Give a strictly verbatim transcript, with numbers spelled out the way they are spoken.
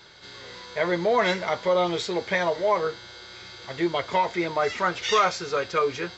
Every morning I put on this little pan of water. I do my coffee in my French press, as I told you.